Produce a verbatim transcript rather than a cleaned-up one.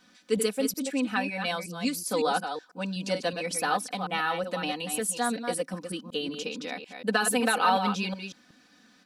The difference between how your nails used to look when you did them yourself and now with the Mani system is a complete game changer. The best thing about Olive and June